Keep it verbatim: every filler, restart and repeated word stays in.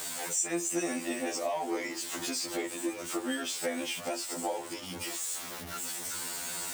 Since then, it has always participated in the Career Spanish Basketball League.